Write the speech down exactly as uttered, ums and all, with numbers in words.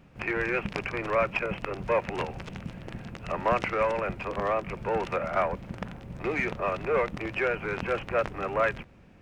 Curious between Rochester and Buffalo. Uh, Montreal and Toronto both are out. New, uh, Newark, New Jersey has just gotten the lights